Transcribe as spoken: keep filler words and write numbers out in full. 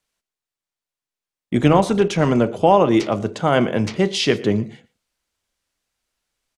You can also determine the quality of the time and pitch shifting